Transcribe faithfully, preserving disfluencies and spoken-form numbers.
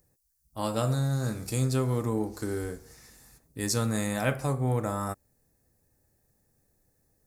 아, 나는 개인적으로 그 예전에 알파고랑